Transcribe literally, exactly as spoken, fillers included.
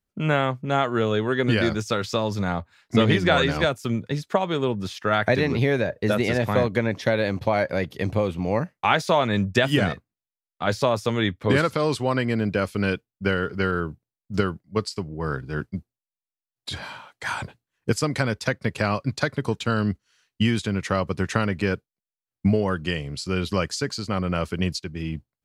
No, not really. We're gonna yeah. do this ourselves now. So he's got he's now. got some. He's probably a little distracted. I didn't with, hear that. Is the N F L client. gonna try to imply like impose more? I saw an indefinite. Yeah. I saw somebody post. The N F L is wanting an indefinite. They're they're they're what's the word? They're God. It's some kind of technical technical term used in a trial, but they're trying to get more games. There's like six is not enough. It needs to be